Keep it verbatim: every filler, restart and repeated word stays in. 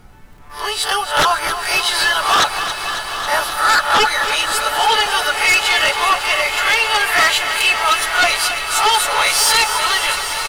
Please don't dog your pages in a book. As verb dogger means the folding of the page in a book in a trained and fashioned keep on its place. It's also a sacrilegious